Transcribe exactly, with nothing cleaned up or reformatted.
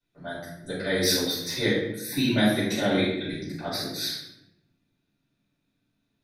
the case of thematically linked puzzles.